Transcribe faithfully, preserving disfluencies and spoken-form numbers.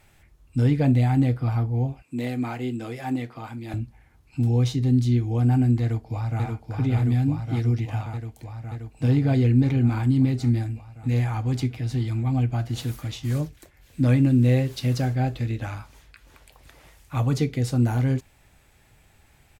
너희가 내 안에 거하고 내 말이 너희 안에 거하면 무엇이든지 원하는 대로 구하라. 그리하면 이루리라. 너희가 열매를 많이 맺으면 내 아버지께서 영광을 받으실 것이요 너희는 내 제자가 되리라. 아버지께서 나를